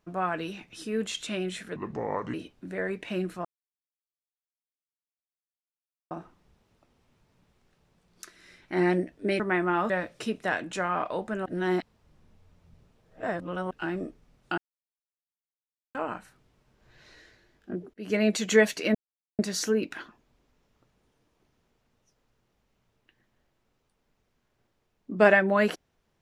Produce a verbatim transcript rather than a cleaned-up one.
body. Huge change for the body. Very painful. And maybe for my mouth to keep that jaw open, and then I'm, I'm off. I'm beginning to drift in, into sleep. But I'm waking